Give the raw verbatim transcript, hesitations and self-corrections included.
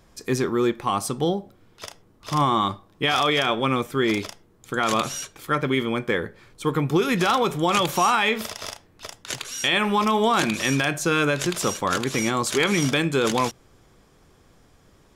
Is it really possible? Huh. Yeah, oh yeah, one oh three. Forgot about, forgot that we even went there. So we're completely done with one oh five and one oh one, and that's uh, that's it so far. Everything else, we haven't even been to one oh five.